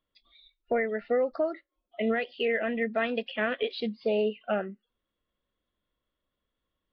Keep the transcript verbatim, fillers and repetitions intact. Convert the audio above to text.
for your referral code. And right here under bind account, it should say um,